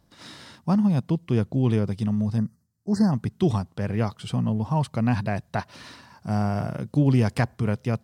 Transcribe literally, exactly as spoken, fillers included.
Vanhoja tuttuja kuulijoitakin on muuten useampi tuhat per jakso. Se on ollut hauska nähdä, että ää, kuulijakäppyrät